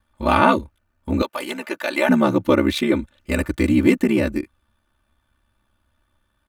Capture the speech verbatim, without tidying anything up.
Wow! உங்க பையனுக்கு கல்யாணம் ஆகப் போற விஷயம் எனக்கு தெரியவே தெரியாது.